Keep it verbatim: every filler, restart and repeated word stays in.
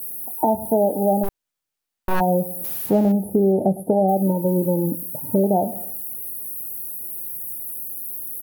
effort when I went into a store I'd never even heard of.